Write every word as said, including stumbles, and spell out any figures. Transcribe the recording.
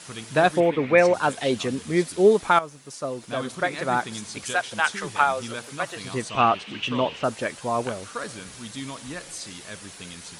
Therefore, the will, as agent, moves all the powers of the soul to their respective acts, except the natural powers of the meditative part, which are not subject to our will. At present, we do not yet see everything in